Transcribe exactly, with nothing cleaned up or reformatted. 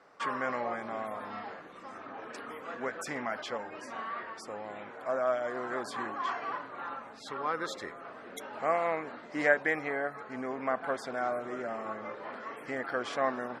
Instrumental in um, what team I chose. So um, I, I, it was huge. So why this team? Um, he had been here. He knew my personality. Um, he and Kurt Sherman